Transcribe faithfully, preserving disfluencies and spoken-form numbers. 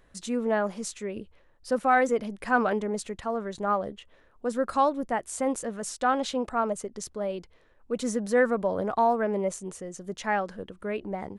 juvenile history, so far as it had come under Mister Tulliver's knowledge, was recalled with that sense of astonishing promise it displayed, which is observable in all reminiscences of the childhood of great men.